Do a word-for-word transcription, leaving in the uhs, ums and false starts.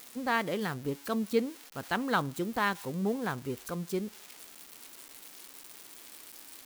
chúng ta để làm việc công chính và tấm lòng chúng ta cũng muốn làm việc công chính.